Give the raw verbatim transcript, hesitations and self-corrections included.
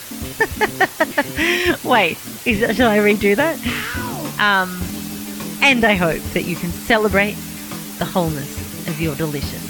Wait, is that, shall I redo that? Um, and I hope that you can celebrate the wholeness of your delicious.